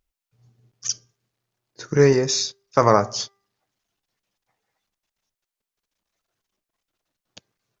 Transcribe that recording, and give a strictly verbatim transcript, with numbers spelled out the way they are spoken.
Tura-yas tabrat.